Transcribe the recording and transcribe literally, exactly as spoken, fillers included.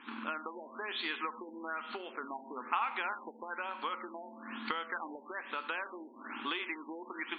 And the what there she is looking uh, fourth in that group. Aga, Cepeda, Vertimal, Verka and Lagressa, they're the leading group. And you can